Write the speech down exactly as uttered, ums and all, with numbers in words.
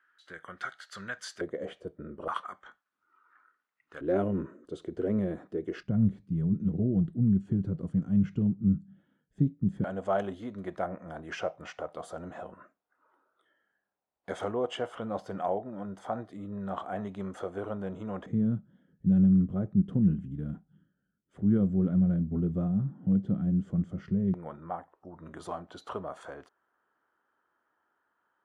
Der Kontakt zum Netz der Geächteten brach ab. Der Lärm, das Gedränge, der Gestank, die hier unten roh und ungefiltert auf ihn einstürmten, fegten für eine Weile jeden Gedanken an die Schattenstadt aus seinem Hirn. Er verlor Cheflin aus den Augen und fand ihn nach einigem verwirrenden Hin und Her in einem breiten Tunnel wieder. Früher wohl einmal ein Boulevard, heute ein von Verschlägen und Marktbuden gesäumtes Trümmerfeld.